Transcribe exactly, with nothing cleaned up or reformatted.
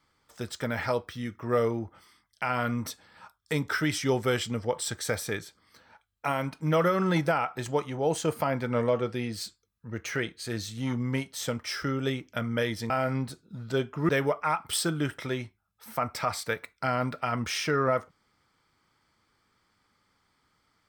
that's going to help you grow and increase your version of what success is. And not only that, is what you also find in a lot of these retreats is you meet some truly amazing, and the group, they were absolutely fantastic. And I'm sure I've